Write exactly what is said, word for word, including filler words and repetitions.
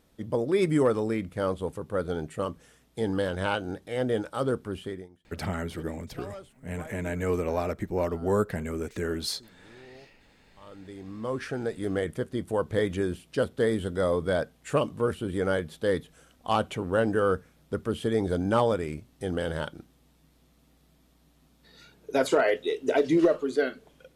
I believe you are the lead counsel for President Trump in Manhattan and in other proceedings. The times we're going through, and and I know that a lot of people are out of work. I know that there's on the motion that you made fifty-four pages just days ago that Trump versus the United States ought to render the proceedings a nullity in Manhattan. That's right. I do represent